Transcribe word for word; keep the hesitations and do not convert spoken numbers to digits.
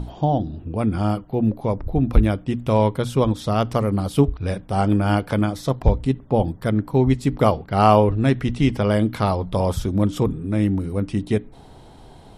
ห้องหัวหน้ากรมควบคุมพยาธิติดต่อกระทรวงสาธารณสุขและต่างนาคณะเฉพาะกิจป้องกันโควิด สิบเก้า กล่าวในพิธีแถลงข่าวต่อสื่อมวลชนในมื้อวันที่เจ็ด